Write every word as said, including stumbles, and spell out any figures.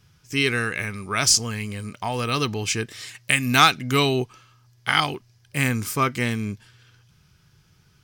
theater and wrestling and all that other bullshit and not go out and fucking